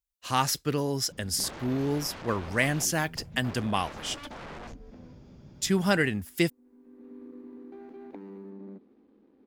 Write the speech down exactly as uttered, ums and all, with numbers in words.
Hospitals and schools were ransacked and demolished. two hundred fifty